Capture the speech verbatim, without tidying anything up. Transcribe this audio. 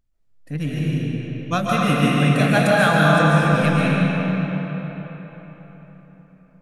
Thế thì vâng, thế thì để mình cảm giác chỗ nào dần dần em nhé.